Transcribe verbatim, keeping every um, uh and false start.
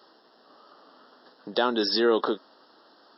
Down to zero cook